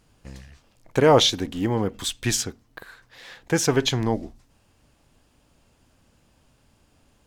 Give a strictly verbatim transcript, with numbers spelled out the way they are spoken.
Трябваше да ги имаме по списък. Те са вече много.